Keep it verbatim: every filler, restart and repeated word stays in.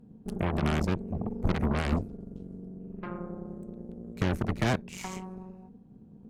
organize it, put it away, care for the catch,